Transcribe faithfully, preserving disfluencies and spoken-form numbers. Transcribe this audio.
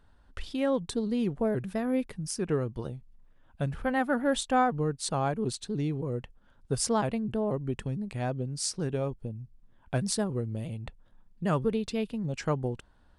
peeled to leeward very considerably, and whenever her starboard side was to leeward, the sliding door between the cabins slid open, and so remained, nobody taking the trouble